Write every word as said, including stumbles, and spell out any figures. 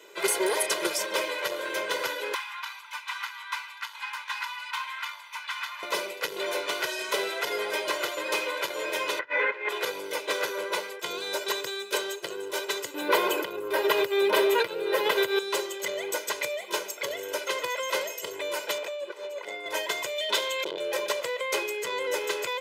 восемнадцать плюс.